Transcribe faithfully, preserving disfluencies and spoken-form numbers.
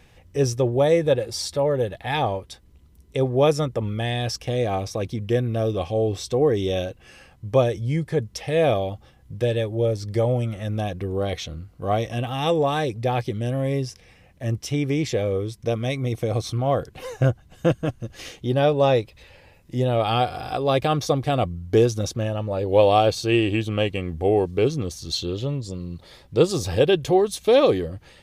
is the way that it started out. It wasn't the mass chaos, like you didn't know the whole story yet, but you could tell that it was going in that direction, right? And I like documentaries and T V shows that make me feel smart. You know, like, you know, I, I like I'm some kind of businessman. I'm like, well, I see he's making poor business decisions and this is headed towards failure.